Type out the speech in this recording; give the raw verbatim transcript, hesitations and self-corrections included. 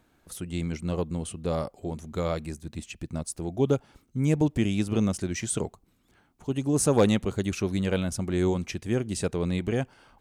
в суде Международного суда ООН в Гааге с две тысячи пятнадцатого года не был переизбран на следующий срок. В ходе голосования, проходившего в Генеральной Ассамблее ООН в четверг, десятого ноября,